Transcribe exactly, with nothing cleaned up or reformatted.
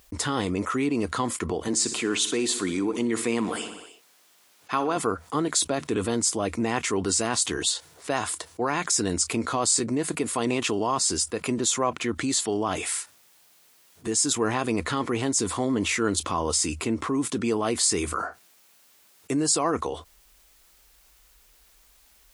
time in creating a comfortable and secure space for you and your family. However, unexpected events like natural disasters, theft, or accidents can cause significant financial losses that can disrupt your peaceful life. This is where having a comprehensive home insurance policy can prove to be a lifesaver. In this article,